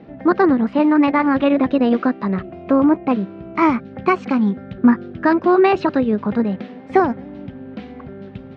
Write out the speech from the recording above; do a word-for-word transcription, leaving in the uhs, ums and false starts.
元の路線の値段上げるだけでよかったな、と思ったり。ああ、確かに。ま、観光名所ということで。そう。